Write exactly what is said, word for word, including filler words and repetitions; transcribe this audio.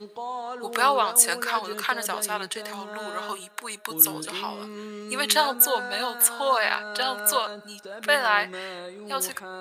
我不要往前看，我就看着脚下的这条路，然后一步一步走就好了，因为这样做没有错呀，这样做你未来要去